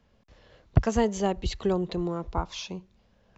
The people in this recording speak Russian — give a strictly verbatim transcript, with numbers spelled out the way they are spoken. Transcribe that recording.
показать запись клен ты мой опавший